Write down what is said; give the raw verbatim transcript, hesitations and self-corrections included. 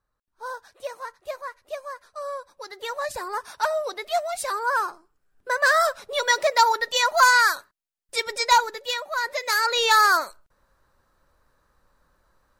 啊，电话电话电话！哦，我的电话响了！哦，我的电话响了！妈妈，你有没有看到我的电话？知不知道我的电话在哪里啊？